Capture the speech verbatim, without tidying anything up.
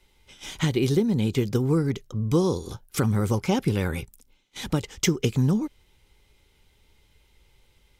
had eliminated the word bull from her vocabulary, but to ignore